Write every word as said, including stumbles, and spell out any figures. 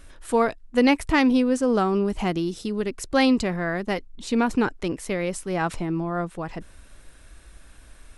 For the next time he was alone with Hetty, he would explain to her that she must not think seriously of him or of what had